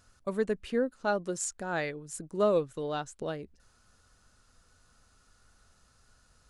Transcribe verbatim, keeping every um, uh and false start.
Over the pure cloudless sky was the glow of the last light.